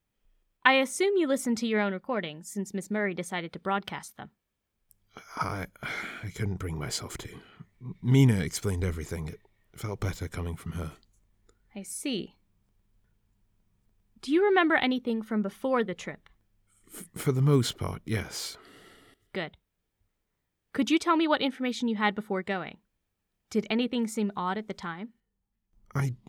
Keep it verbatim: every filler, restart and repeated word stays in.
I assume you listened to your own recordings, since Miss Murray decided to broadcast them. I I couldn't bring myself to. Mina explained everything. It felt better coming from her. I see. Do you remember anything from before the trip? F- for the most part, yes. Good. Could you tell me what information you had before going? Did anything seem odd at the time? I